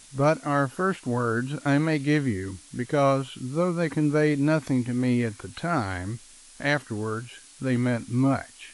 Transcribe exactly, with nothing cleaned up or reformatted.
But our first words I may give you, because, though they conveyed nothing to me at the time, afterwards they meant much.